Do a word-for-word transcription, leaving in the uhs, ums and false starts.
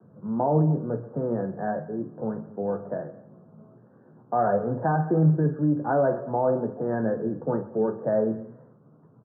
Molly McCann at eight point four K. All right, in cash games this week, I like Molly McCann at eight point four K.